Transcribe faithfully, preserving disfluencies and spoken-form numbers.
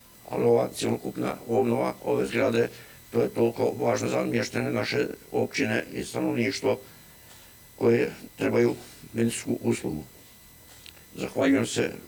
Hlava celokupna obnova ove zgrade, to je toliko važno za mještane naše općine i stanovništvo koje trebaju medicinsku uslugu. Zahvaljujem se